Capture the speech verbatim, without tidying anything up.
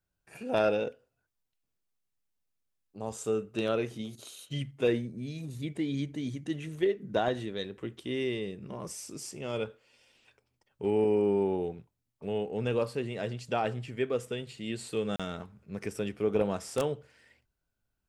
Cara, nossa, tem hora que irrita, e irrita, irrita, irrita de verdade, velho. Porque, nossa senhora, o, o, o negócio a gente, a gente dá, a gente vê bastante isso na, na questão de programação.